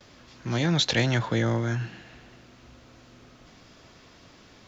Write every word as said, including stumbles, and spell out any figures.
мое настроение хуевое